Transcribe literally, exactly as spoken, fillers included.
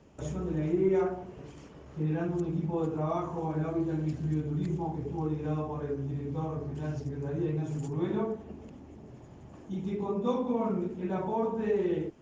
de la idea, generando un equipo de trabajo en la órbita del Ministerio de Turismo que estuvo liderado por el director general de Secretaría, Ignacio Curvelo, y que contó con el aporte